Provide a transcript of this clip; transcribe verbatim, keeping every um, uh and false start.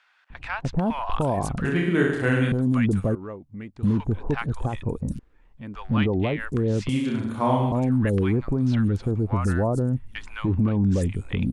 A cat's, a cat's paw, paw is a particular turn in the bite of a rope made to hook a tackle, tackle in. In the light, in the light air, perceived and calmed by a rippling on the surface of the water, is known like the thing.